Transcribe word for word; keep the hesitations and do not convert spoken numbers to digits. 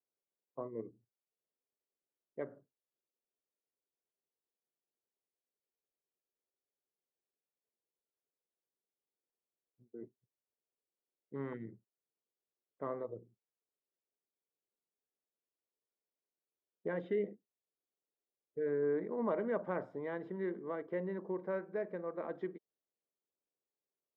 Anladım. Ya, Hımm, anladım. Ya, şey Eee, umarım yaparsın. Yani, şimdi va kendini kurtar derken orada acı bir